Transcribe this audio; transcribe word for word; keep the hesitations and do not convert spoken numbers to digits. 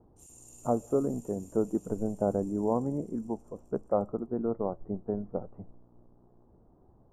Ha il solo intento di presentare agli uomini il buffo spettacolo dei loro atti impensati.